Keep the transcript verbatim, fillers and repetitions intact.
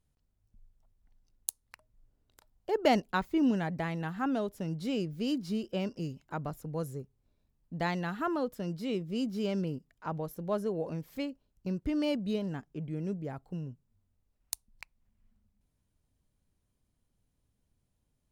Eben afe mu na Diana Hamilton gyee V G M A abɔsobɔdze. Diana Hamilton gyee V G M A abɔsobɔdze wɔ mfe mpem abien na aduonu baako mu.